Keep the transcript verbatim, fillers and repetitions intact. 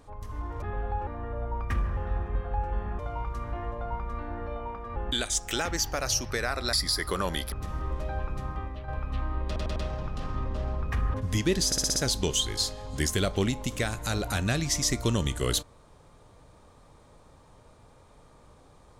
Las claves para superar la crisis económica. Diversas voces, desde la política al análisis económico.